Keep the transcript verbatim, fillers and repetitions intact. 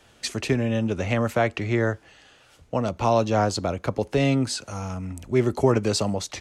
Thanks for tuning in to the Hammer Factor here. I want to apologize about a couple things. Um, we recorded this almost two